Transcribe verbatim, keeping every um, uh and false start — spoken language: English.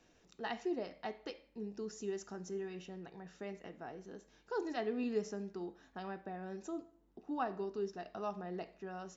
like I feel that I take into serious consideration like my friends' advices cause these I don't really listen to like my parents so who I go to is like a lot of my lecturers